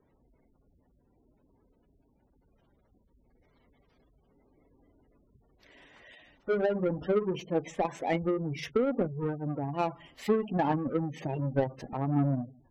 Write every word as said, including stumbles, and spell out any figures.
Wir wollen den Predigtext erst ein wenig später hören, daher segne an uns sein Wort. Amen.